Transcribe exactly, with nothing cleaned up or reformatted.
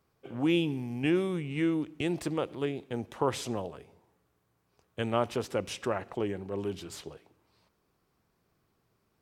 we knew you intimately and personally, and not just abstractly and religiously.